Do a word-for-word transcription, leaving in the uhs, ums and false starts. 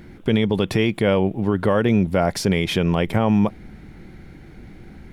been able to take uh, regarding vaccination? Like how